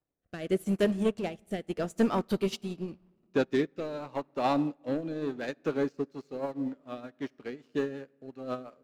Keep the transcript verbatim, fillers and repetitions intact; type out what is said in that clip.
Beide sind dann hier gleichzeitig aus dem Auto gestiegen. Der Täter hat dann ohne weitere sozusagen äh, Gespräche oder